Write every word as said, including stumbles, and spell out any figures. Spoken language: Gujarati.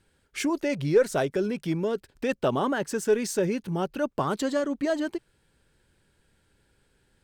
શું તે ગિયર સાયકલની કિંમત તે તમામ એક્સેસરીઝ સહિત માત્ર પાંચ હજાર રૂપિયા જ હતી?